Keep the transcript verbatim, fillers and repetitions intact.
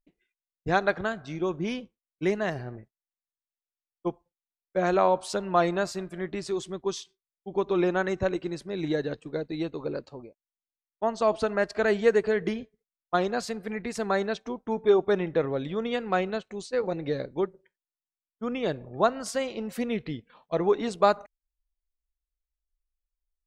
ध्यान रखना जीरो भी लेना है हमें। तो पहला ऑप्शन माइनस इन्फिनिटी से उसमें कुछ टू को तो लेना नहीं था लेकिन इसमें लिया जा चुका है, तो ये तो गलत हो गया। कौन सा ऑप्शन मैच करा, ये देखे डी, माइनस इन्फिनिटी से माइनस टू, टू पे open interval, union minus two से वन गया, गुड। यूनियन वन से इन्फिनिटी, और वो इस बात